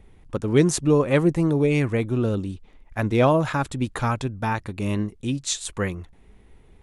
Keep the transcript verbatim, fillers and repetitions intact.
But the winds blow everything away regularly, and they all have to be carted back again each spring.